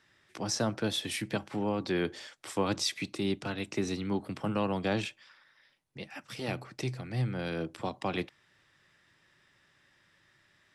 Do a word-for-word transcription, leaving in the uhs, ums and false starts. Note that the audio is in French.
Penser un peu à ce super pouvoir de pouvoir discuter, parler avec les animaux, comprendre leur langage. Mais après, à côté, quand même, euh, pouvoir parler